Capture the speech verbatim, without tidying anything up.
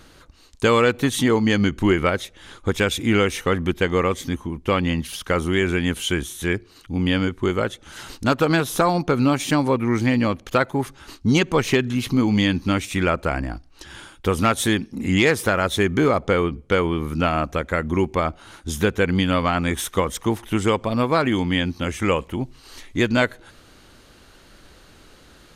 Teoretycznie umiemy pływać, chociaż ilość choćby tegorocznych utonięć wskazuje, że nie wszyscy umiemy pływać. Natomiast z całą pewnością w odróżnieniu od ptaków nie posiedliśmy umiejętności latania. To znaczy jest, a raczej była pełna taka grupa zdeterminowanych skoczków, którzy opanowali umiejętność lotu, jednak